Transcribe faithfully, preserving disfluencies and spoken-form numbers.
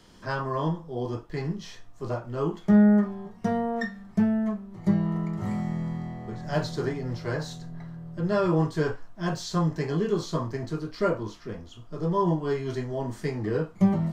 hammer on, or the pinch for that note, which adds to the interest. And now we want to add something, a little something to the treble strings. At the moment we're using one finger,